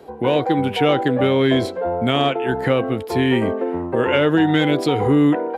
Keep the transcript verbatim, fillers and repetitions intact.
Welcome to Chuck and Billy's Not Your Cup of Tea, where every minute's a hoot